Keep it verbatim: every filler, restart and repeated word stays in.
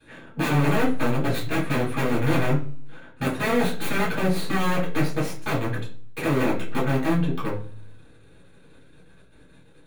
The rectum is different from the liver. The first circle side is distinct, curved but identical.